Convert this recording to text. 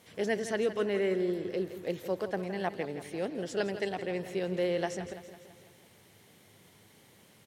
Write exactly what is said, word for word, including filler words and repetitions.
Es necesario poner el, el, el foco también en la prevención, no solamente en la prevención de las enfermedades.